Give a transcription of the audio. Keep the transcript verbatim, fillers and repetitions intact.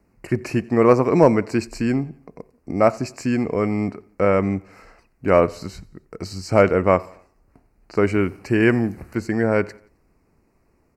Kritiken oder was auch immer mit sich ziehen, nach sich ziehen und ähm, ja, es ist, es ist halt einfach, solche Themen bringen halt